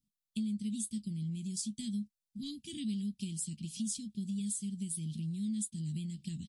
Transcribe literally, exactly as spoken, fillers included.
En la entrevista con el medio citado, Bouke reveló que el sacrificio podía ser desde el riñón hasta la vena cava.